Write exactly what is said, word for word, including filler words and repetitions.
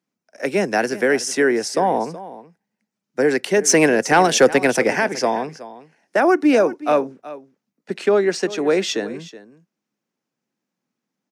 again, that is a very serious song, but there's a kid singing in a talent show thinking it's like a happy song. That would be a, a peculiar situation